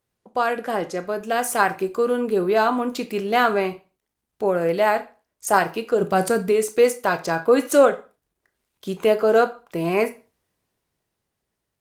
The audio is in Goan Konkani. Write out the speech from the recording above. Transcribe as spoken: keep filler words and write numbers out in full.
पार्ट घालचे बदला सारकी करून घेवया म्हूण चिंतिल्लें हांवें. पळयल्यार सारकी करपाचो देस्पेस ताच्याकय चड. कितें करप तेंच